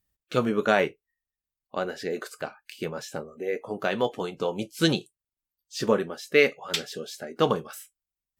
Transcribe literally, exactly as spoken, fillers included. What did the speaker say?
興味深いお話がいくつか聞けましたので、今回もポイントをみっつに絞りましてお話をしたいと思います。